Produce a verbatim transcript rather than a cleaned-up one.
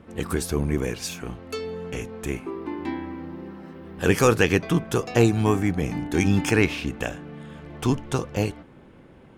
E questo universo è te. Ricorda che tutto è in movimento, in crescita. Tutto è